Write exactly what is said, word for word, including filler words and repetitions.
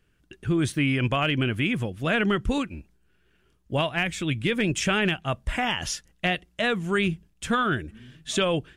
who is the embodiment of evil, Vladimir Putin, while actually giving China a pass at every turn. So